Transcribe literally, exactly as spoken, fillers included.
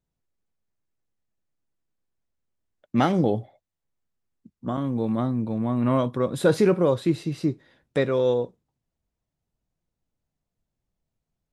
Mango. Mango, mango, mango. No lo probé. O sea, sí lo probó, sí, sí, sí. Pero